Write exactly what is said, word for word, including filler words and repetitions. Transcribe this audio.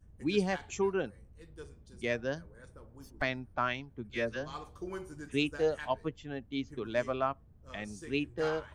It we have children together, spend time together, greater opportunities to level up, and greater